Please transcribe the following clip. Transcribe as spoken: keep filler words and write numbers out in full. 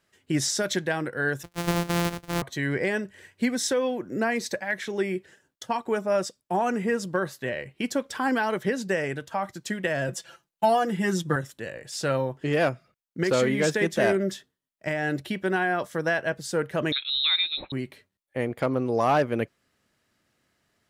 He's such a down-to-earth talk to, and he was so nice to actually talk with us on his birthday. He took time out of his day to talk to two dads on his birthday. So yeah, make so sure you, you stay tuned that. and keep an eye out for that episode coming week and coming live in a